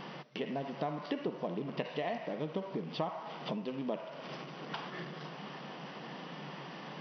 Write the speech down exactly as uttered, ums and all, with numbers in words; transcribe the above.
Hiện nay chúng ta tiếp tục quản lý một chặt chẽ tại các chốt kiểm soát phòng chống dịch bệnh.